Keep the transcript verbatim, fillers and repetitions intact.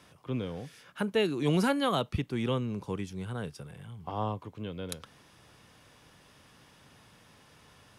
그렇네요. 한때 용산역 앞이 또 이런 거리 중에 하나였잖아요. 아 그렇군요. 네네.